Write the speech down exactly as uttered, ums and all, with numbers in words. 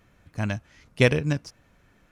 kind of get it, and it's